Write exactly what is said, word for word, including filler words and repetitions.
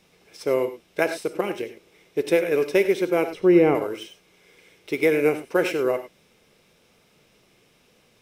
So that's the project. It ta it'll take us about three hours to get enough pressure up